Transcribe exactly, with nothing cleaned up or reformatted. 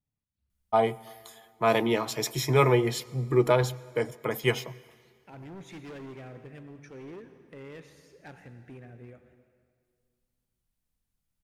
Ay, madre mía, o sea, es que es enorme y es brutal, es pe- precioso. A mí un sitio allí que me apetece mucho ir es Argentina, tío.